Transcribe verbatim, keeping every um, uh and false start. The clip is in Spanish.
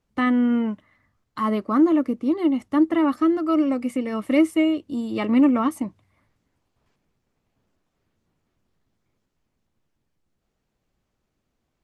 están adecuando a lo que tienen, están trabajando con lo que se les ofrece y al menos lo hacen.